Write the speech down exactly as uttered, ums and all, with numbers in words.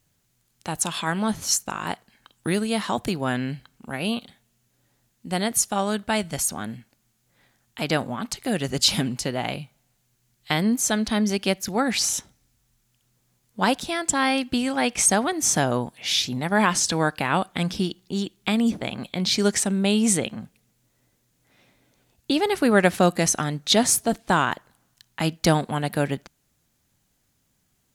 That's a harmless thought, really a healthy one, right? Then it's followed by this one. I don't want to go to the gym today. And sometimes it gets worse. Why can't I be like so-and-so? She never has to work out and can eat anything, and she looks amazing. Even if we were to focus on just the thought, I don't want to go to